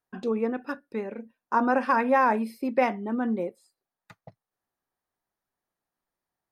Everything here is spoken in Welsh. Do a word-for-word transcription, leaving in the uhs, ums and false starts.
dwy yn y papur a myrhau aeth i ben y mynydd.